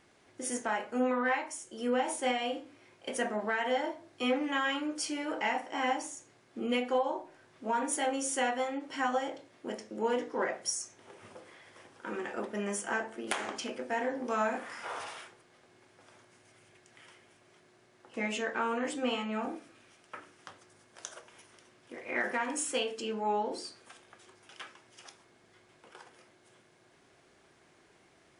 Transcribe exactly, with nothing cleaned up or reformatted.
This is by Umarex U S A. It's a Beretta M ninety-two F S nickel one seventy-seven pellet with wood grips. I'm going to open this up for you to take a better look. Here's your owner's manual, your airgun safety rules,